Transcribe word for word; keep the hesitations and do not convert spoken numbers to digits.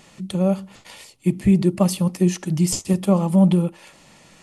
heures et puis de patienter jusqu'à dix-sept heures avant de,